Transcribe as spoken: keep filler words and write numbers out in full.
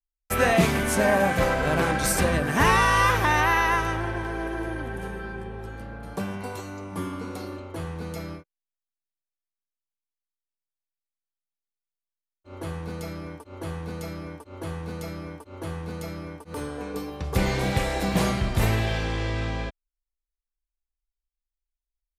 They can tell that I'm just saying hi.